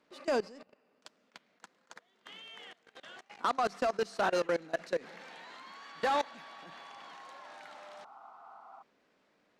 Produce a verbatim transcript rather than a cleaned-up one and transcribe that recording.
She knows it. I must tell this side of the room that too. Don't,